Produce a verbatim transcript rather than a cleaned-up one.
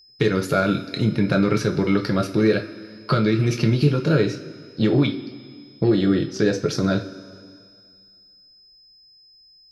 pero estaba intentando reservar lo que más pudiera. Cuando dije, es que Miguel otra vez, y yo, uy, uy, uy, eso ya es personal.